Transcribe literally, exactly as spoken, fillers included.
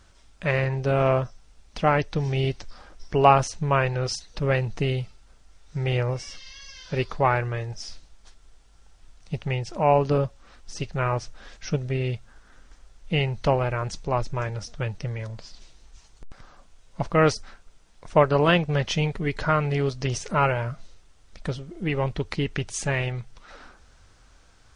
and uh, try to meet plus minus twenty mils requirements. It means all the signals should be in tolerance plus minus twenty mils. Of course, for the length matching we can't use this area because we want to keep it same